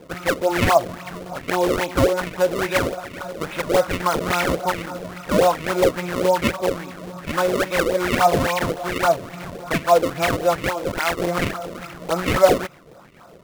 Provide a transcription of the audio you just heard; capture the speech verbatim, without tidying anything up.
يكون الله أطول قولا سديدا وشكلكم أعمالكم ويغفر لكم ذنوبكم من يطع الله ورسوله فقد فاز فوزا عظيما.